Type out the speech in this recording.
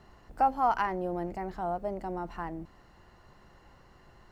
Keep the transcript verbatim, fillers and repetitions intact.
ก็พออ่านอยู่เหมือนกันค่ะว่าเป็นกรรมพันธุ์